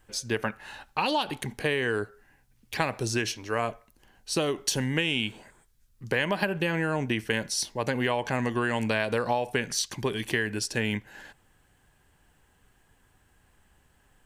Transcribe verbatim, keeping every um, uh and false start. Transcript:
It's different. I like to compare kind of positions, right? So to me, Bama had a down year on defense. Well, I think we all kind of agree on that. Their offense completely carried this team.